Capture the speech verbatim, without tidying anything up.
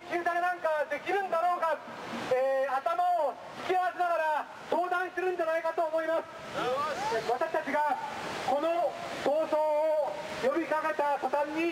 新作なんかできるんだろうか、えー、頭を突き合わせながら相談してるんじゃないかと思います。私たちがこの闘争を呼びかけた途端に